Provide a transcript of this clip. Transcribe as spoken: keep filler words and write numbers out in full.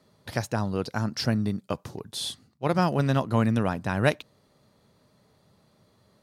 podcast downloads aren't trending upwards? What about when they're not going in the right direction?